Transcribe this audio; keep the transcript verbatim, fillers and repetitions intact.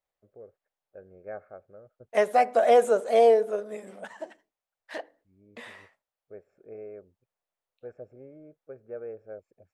Por las migajas, ¿no? Exacto, esos, esos mismos. Sí, sí, sí. Pues, eh, pues así, pues ya ves, as-